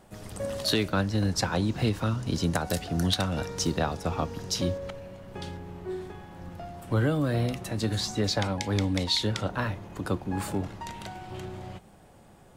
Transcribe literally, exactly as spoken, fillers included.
最关键的炸衣配方已经打在屏幕上了，记得要做好笔记。我认为，在这个世界上，唯有美食和爱不可辜负。